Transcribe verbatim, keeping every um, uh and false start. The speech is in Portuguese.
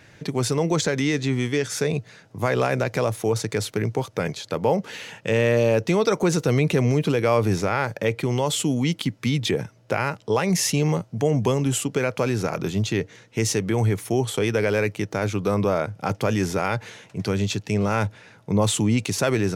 que você não gostaria de viver sem, vai lá e dá aquela força que é super importante, tá bom? É, tem outra coisa também que é muito legal avisar, é que o nosso Wikipedia tá lá em cima, bombando e super atualizado. A gente recebeu um reforço aí da galera que tá ajudando a atualizar, então a gente tem lá o nosso wiki, sabe, Elisa?